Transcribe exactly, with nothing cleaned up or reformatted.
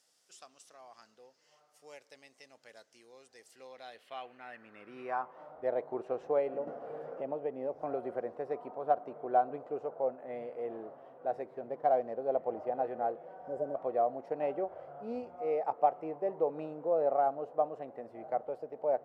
Estamos trabajando fuertemente en operativos de flora, de fauna, de minería, de recursos suelo. Hemos venido con los diferentes equipos articulando, incluso con eh, el, la sección de carabineros de la Policía Nacional, nos han apoyado mucho en ello y eh, a partir del domingo de Ramos vamos a intensificar todo este tipo de actividades.